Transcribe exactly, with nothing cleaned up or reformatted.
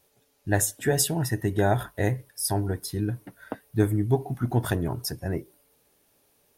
La situation à cet égard est, semble-t-il, devenue beaucoup plus contraignante cette année.